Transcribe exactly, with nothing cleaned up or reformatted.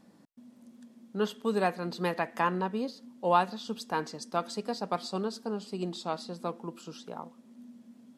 No es podrà transmetre cànnabis o altres substàncies tòxiques a persones que no siguin sòcies del club social.